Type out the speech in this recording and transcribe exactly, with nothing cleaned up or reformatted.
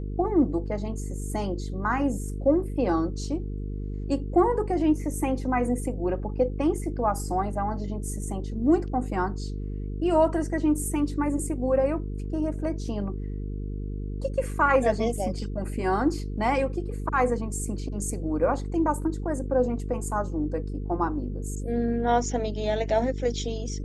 quando que a gente se sente mais confiante e quando que a gente se sente mais insegura, porque tem situações onde a gente se sente muito confiante e outras que a gente se sente mais insegura. Eu fiquei refletindo, o que que faz a gente se sentir confiante, né? E o que que faz a gente se sentir insegura? Eu acho que tem bastante coisa pra gente pensar junto aqui, como amigas. Nossa, amiga, é legal refletir isso.